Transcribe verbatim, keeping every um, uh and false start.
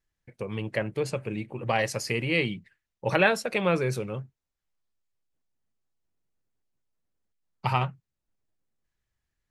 Perfecto, me encantó esa película, va, esa serie y ojalá saque más de eso, ¿no? Ajá.